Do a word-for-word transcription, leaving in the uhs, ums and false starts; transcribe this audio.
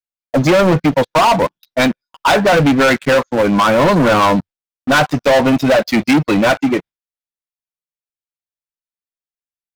and dealing with people's problems. And I've got to be very careful in my own realm not to delve into that too deeply, not to get